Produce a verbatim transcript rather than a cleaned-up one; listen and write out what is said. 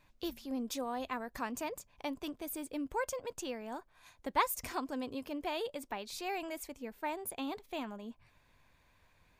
If you enjoy our content and think this is important material, the best compliment you can pay is by sharing this with your friends and family.